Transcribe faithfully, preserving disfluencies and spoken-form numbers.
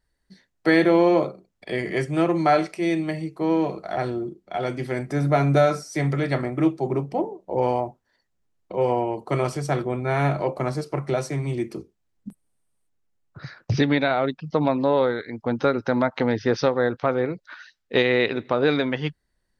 pero eh, es normal que en México al- a las diferentes bandas siempre le llamen grupo, grupo, o, o conoces alguna, o conoces por qué la similitud. Sí, mira, ahorita tomando en cuenta el tema que me decías sobre el pádel, eh, el pádel de México.